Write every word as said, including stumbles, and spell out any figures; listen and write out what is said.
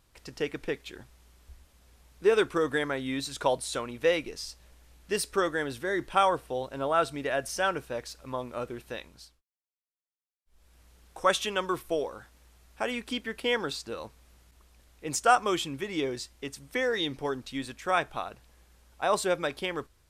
to take a picture. The other program I use is called Sony Vegas. This program is very powerful and allows me to add sound effects among other things. Question number four. How do you keep your camera still? In stop motion videos, it's very important to use a tripod. I also have my camera